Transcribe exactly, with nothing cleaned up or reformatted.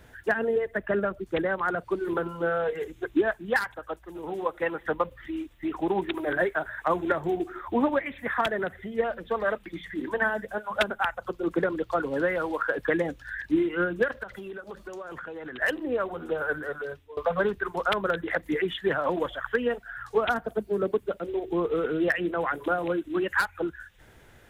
يعني يتكلم في كلام على كل من يعتقد انه هو كان السبب في في خروجه من الهيئه او له، وهو يعيش في حاله نفسيه ان شاء الله ربي يشفيه منها، لانه انا اعتقد ان الكلام اللي قاله هذايا هو كلام يرتقي الى مستوى الخيال العلمي او نظريه المؤامره اللي يحب يعيش فيها هو شخصيا، واعتقد انه لابد انه يعي نوعا ما ويتعقل